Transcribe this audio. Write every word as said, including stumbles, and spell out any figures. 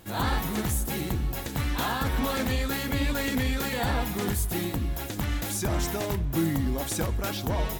Августин, ах, мой милый, милый, милый Августин. Все, что было, все прошло,